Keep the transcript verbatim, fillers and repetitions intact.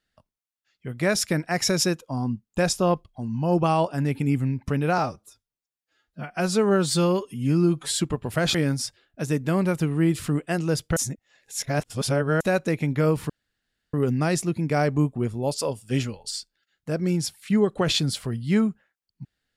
Your guests can access it on desktop, on mobile, and they can even print it out. Now, as a result, you look super professional as they don't have to read through endless pages. Instead, they can go through a nice looking guidebook with lots of visuals. That means fewer questions for you,